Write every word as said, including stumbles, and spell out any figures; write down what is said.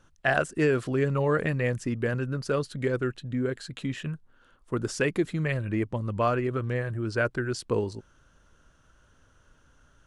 as if Leonora and Nancy banded themselves together to do execution for the sake of humanity upon the body of a man who was at their disposal.